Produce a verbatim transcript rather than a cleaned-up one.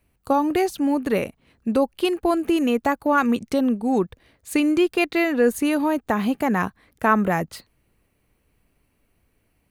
ᱠᱚᱝᱜᱨᱮᱥ ᱢᱩᱫᱽᱨᱮ ᱫᱚᱠᱷᱤᱱᱯᱚᱱᱛᱷᱤ ᱱᱮᱛᱟ ᱠᱚᱣᱟᱜ ᱢᱤᱫᱴᱟᱝ ᱜᱩᱴ, ᱥᱤᱱᱰᱤᱠᱮᱴ ᱨᱮᱱ ᱨᱟᱹᱥᱤᱭᱟᱹ ᱦᱚᱸᱭ ᱛᱟᱦᱮᱸ ᱠᱟᱱᱟ ᱠᱟᱢᱨᱟᱡᱽ ᱾